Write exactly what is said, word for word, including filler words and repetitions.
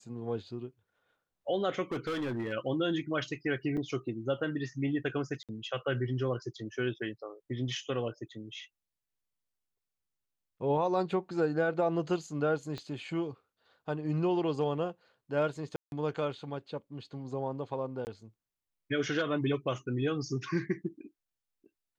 maçları. Onlar çok kötü oynuyordu ya. Ondan önceki maçtaki rakibimiz çok iyiydi. Zaten birisi milli takımı seçilmiş. Hatta birinci olarak seçilmiş. Şöyle söyleyeyim sana. Birinci şutör olarak seçilmiş. Oha lan çok güzel. İleride anlatırsın dersin işte şu hani ünlü olur o zamana. Dersin işte buna karşı maç yapmıştım bu zamanda falan dersin. Ya o çocuğa ben blok bastım biliyor musun?